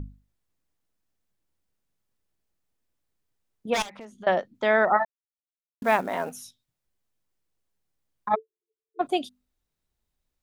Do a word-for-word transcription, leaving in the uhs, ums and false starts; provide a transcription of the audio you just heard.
Yeah, because the there are Batmans. I don't think